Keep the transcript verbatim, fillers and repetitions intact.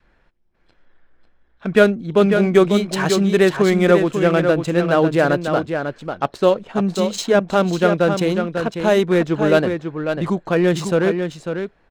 한편 이번 공격이 자신들의 소행이라고 주장한 단체는 나오지 않았지만 앞서 현지 시아파 무장단체인 카타이브 헤즈볼라는 미국 관련 시설을